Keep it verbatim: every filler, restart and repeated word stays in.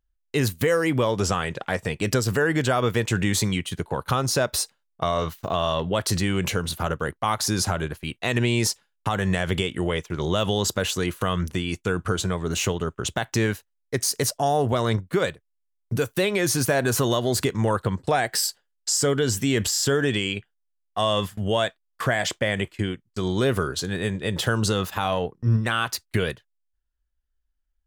is very well designed, I think. It does a very good job of introducing you to the core concepts of uh, what to do in terms of how to break boxes, how to defeat enemies, how to navigate your way through the level, especially from the third person over the shoulder perspective. It's it's all well and good. The thing is, is that as the levels get more complex, so does the absurdity of what Crash Bandicoot delivers in, in, in terms of how not good